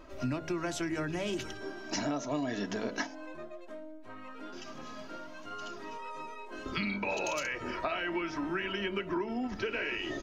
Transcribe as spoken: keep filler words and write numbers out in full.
Not to wrestle your nail. That's one way to do it. Boy, I was really in the groove today.